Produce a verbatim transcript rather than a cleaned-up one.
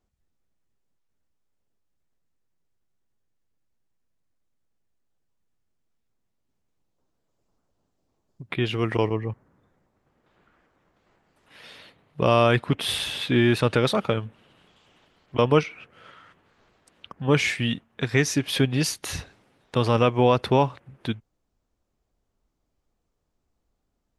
Ok, je vois le genre, je vois le genre. Bah écoute, c'est c'est intéressant quand même. Bah moi je, moi je suis réceptionniste dans un laboratoire de...